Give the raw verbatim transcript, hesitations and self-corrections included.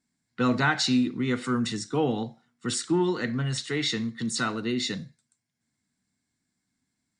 Baldacci reaffirmed his goal for school administration consolidation.